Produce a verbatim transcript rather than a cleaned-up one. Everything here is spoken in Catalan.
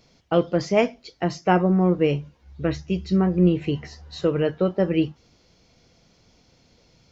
El passeig estava molt bé, vestits magnífics, sobretot abrics.